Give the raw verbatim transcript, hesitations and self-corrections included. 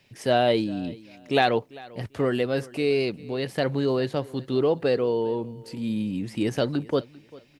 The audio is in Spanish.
Sea, y claro, el problema es que voy a estar muy obeso a futuro, pero si, si es algo hipotético.